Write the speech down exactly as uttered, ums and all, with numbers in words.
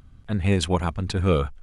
And here's what happened to her.